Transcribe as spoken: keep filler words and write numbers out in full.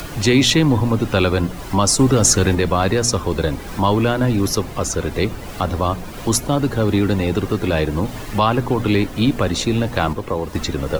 ജെയ്ഷെ മുഹമ്മദ് തലവൻ മസൂദ് അസ്ഹറിന്റെ ഭാര്യ സഹോദരൻ മൗലാന യൂസഫ് അസ്ഹറിന്റെ അഥവാ ഉസ്താദ് ഖൗരിയുടെ നേതൃത്വത്തിലായിരുന്നു ബാലക്കോട്ടിലെ ഈ പരിശീലന ക്യാമ്പ് പ്രവർത്തിച്ചിരുന്നത്.